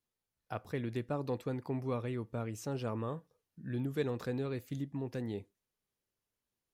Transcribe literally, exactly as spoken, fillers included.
Après le départ d'Antoine Kombouaré au Paris Saint-Germain, le nouvel entraîneur est Philippe Montagnier.